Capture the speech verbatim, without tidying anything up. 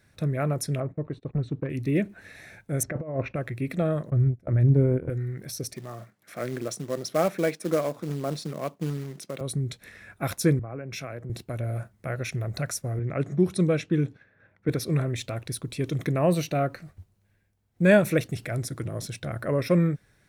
haben, ja, Nationalpark ist doch eine super Idee. Äh, Es gab aber auch starke Gegner und am Ende ähm, ist das Thema fallen gelassen worden. Es war vielleicht sogar auch in manchen Orten zweitausendachtzehn wahlentscheidend bei der bayerischen Landtagswahl. In Altenbuch zum Beispiel wird das unheimlich stark diskutiert und genauso stark, naja, vielleicht nicht ganz so genauso stark, aber schon